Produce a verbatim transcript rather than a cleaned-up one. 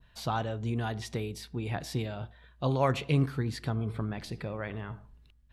side of the United States, we ha- see a, a large increase coming from Mexico right now.